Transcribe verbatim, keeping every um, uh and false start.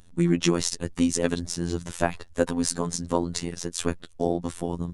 We rejoiced at these evidences of the fact that the Wisconsin Volunteers had swept all before them.